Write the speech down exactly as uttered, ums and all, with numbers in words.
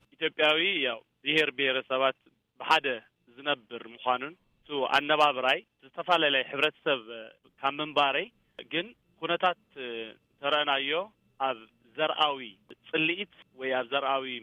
ኢትዮጵያዊ ያው ብሔር ብሔረሰባት በሓደ ዝነብር ምዃኑን ቱ አነባብራይ ዝተፋለለይ ሕብረተሰብ ካመንባረይ ግን ኩነታት ተራናዮ ኣብ ዘርአዊ ጽልኢት ወይ ኣብ ዘርአዊ